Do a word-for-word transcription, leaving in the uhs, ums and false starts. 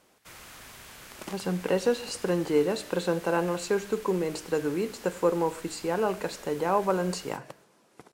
Les empreses estrangeres presentaran els seus documents traduïts de forma oficial al castellà o valencià.